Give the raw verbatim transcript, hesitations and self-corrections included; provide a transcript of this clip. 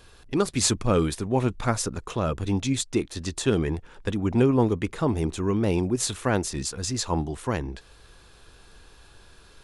It must be supposed that what had passed at the club had induced Dick to determine that it would no longer become him to remain with Sir Francis as his humble friend.